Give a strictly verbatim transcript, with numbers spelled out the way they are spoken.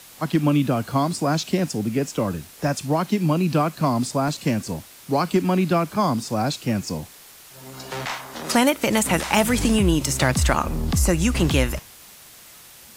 rocketmoney.com slash cancel to get started. That's rocketmoney.com slash cancel. rocketmoney.com slash cancel. Planet Fitness has everything you need to start strong, so you can give